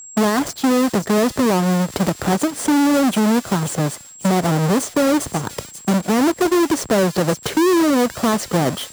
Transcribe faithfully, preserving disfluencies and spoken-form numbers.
Last year, the girls belonging to the present senior and junior classes met on this very spot and amicably disposed of a two-year-old class grudge